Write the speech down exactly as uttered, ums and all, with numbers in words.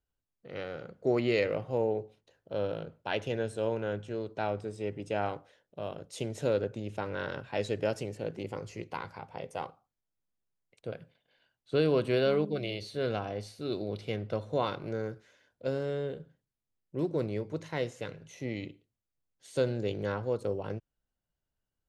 呃过夜，然后呃白天的时候呢，就到这些比较呃清澈的地方啊，海水比较清澈的地方去打卡拍照。对，所以我觉得如果你是来四五天的话呢，呃，如果你又不太想去森林啊或者玩。